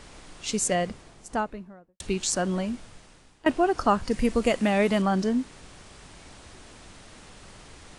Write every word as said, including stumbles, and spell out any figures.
she said, stopping her other speech suddenly. "At what o'clock do people get married in London?"